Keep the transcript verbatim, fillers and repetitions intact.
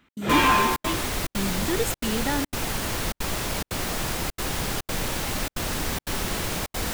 എന്തൊരു സ്പീഡാണ്!